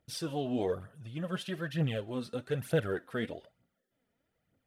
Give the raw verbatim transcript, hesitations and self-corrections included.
During the Civil War, the University of Virginia was a Confederate cradle.